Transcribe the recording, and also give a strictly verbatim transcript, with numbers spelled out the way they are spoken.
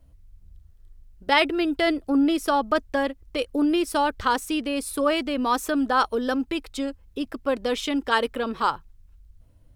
Badminton उन्नी सौ बत्तर ते उन्नी सौ ठासी दे सोहे दे मौसम दा ओलंपिक च इक प्रदर्शन कार्यक्रम हा।